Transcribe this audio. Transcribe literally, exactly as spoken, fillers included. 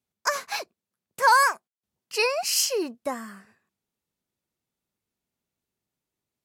疼！真是的。